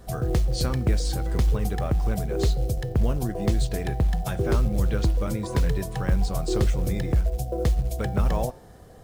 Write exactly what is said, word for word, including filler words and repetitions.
Some guests have complained about cleanliness. One review stated, "I found more dust bunnies than I did friends on social media." But not all.